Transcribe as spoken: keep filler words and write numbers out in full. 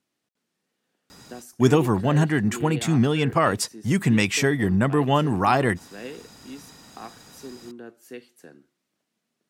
With over one hundred twenty-two million parts, you can make sure your number one ride or